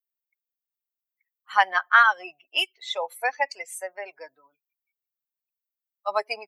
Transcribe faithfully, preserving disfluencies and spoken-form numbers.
הנאה רגעית שהופכת לסבל גדול. רבתי,